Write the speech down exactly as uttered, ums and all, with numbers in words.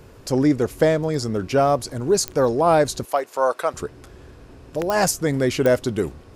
to leave their families and their jobs and risk their lives to fight for our country. The last thing they should have to do